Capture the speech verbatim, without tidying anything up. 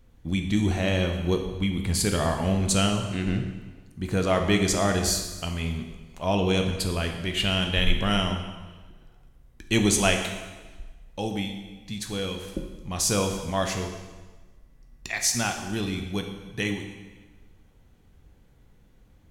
we do have what we would consider our own sound. Mm-hmm. Because our biggest artists, I mean, all the way up until like Big Sean, Danny Brown, it was like Obi, D twelve, myself, Marshall. That's not really what they would.